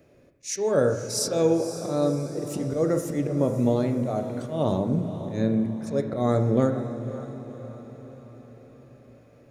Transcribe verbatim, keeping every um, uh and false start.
Sure. So um, if you go to freedom of mind dot com and click on Learn